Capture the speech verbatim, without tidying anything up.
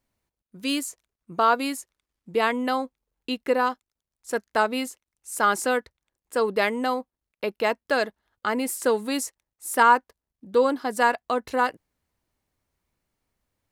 वीस बावीस ब्याण्णव इकरा सत्तावीस सांसठ चवद्याण्णव एक्यात्तर आनी सव्वीस सात दोन हजार अठरा